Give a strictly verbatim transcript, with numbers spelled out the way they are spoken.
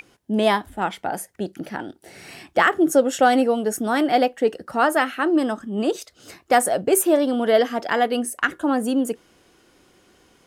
mehr Fahrspaß bieten kann. Daten zur Beschleunigung des neuen Electric Corsa haben wir noch nicht. Das bisherige Modell hat allerdings acht Komma sieben Sekunden